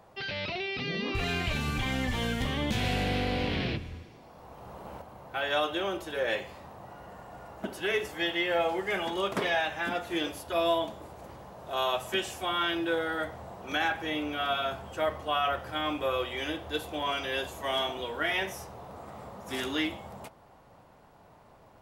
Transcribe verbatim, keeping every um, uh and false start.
How y'all doing today? For today's video, we're going to look at how to install uh, Fish Finder mapping uh, chart plotter combo unit. This one is from Lowrance, the Elite